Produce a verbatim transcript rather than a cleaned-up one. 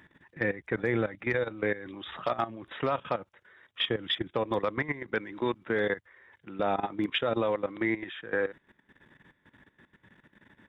כדי להגיע לנוסחה מוצלחת של שלטון עולמי, בניגוד לממשל העולמי ש...